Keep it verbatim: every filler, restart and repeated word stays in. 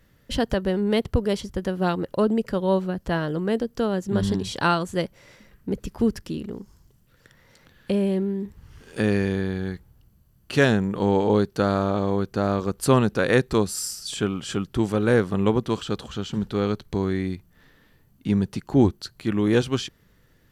כשאתה באמת פוגש את הדבר מאוד מקרוב ואתה לומד אותו, אז מה שנשאר זה מתיקות, כאילו. כן, או את הרצון, את האתוס של טוב הלב. אני לא בטוח שהתחושה שמתוארת פה היא מתיקות. כאילו, יש בה...